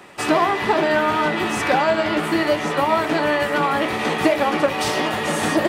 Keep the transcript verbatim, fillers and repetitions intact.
Storm coming on, scarlet, you see the storm coming on. Take off the